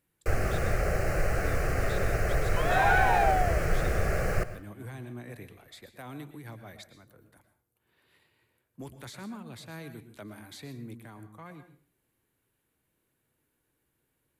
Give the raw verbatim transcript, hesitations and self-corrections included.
Ja ne on yhä enemmän erilaisia. Tämä on niin kuin ihan väistämätöntä. Mutta samalla säilyttämään sen, mikä on kaikki